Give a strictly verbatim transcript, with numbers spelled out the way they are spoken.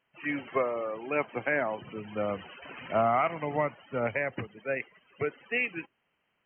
you've uh, left the house, and uh, uh, I don't know what uh, happened today. But Steve,